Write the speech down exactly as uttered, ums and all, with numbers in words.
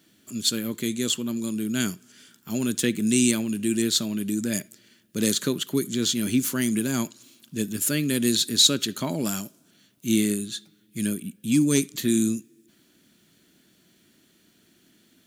and say, okay, guess what I'm going to do now? I want to take a knee. I want to do this. I want to do that. But as Coach Quick just, you know, he framed it out, that the thing that is, is such a call out is, you know, you wait to